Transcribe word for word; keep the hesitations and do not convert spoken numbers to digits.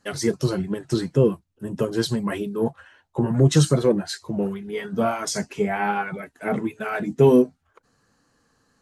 ciertos alimentos y todo. Entonces me imagino como muchas personas, como viniendo a saquear, a, a arruinar y todo.